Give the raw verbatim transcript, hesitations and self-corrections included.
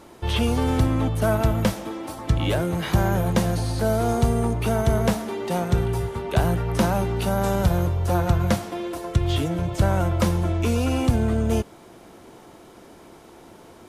Cinta yang hanya sekadar kata-kata, cintaku ini.